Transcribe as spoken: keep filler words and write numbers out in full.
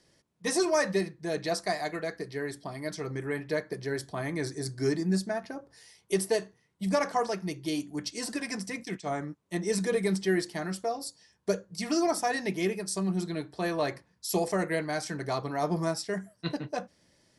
This is why the, the Jeskai aggro deck that Jerry's playing against, or the mid-range deck that Jerry's playing, is, is good in this matchup. It's that you've got a card like Negate, which is good against Dig Through Time, and is good against Jerry's counterspells, but do you really want to side in Negate against someone who's going to play like Soulfire Grandmaster into Goblin Rabble Master?